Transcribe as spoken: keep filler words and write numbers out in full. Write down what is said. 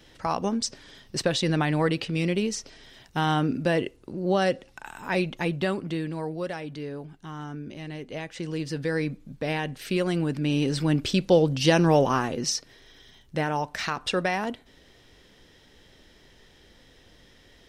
problems, especially in the minority communities. Um, but what I, I don't do, nor would I do, um, and it actually leaves a very bad feeling with me, is when people generalize that all cops are bad.